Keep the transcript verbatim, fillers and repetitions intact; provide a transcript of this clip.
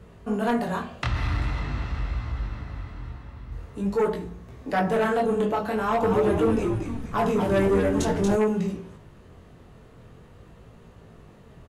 ఉండరంటారా? ఇంకోటి గద్దరాళ్ళ గుండె పక్కన ఒక బుల్లెట్ ఉంది, అది ఇరవై ఐదు వేల నుంచి అట్లనే ఉంది.